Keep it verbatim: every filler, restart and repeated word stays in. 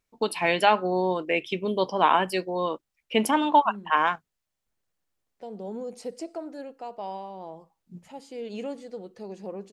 먹고 잘 자고 내 기분도 더 나아지고 괜찮은 것 음. 같아. 난 너무 죄책감 들을까 봐 사실 이러지도 못하고 저러지도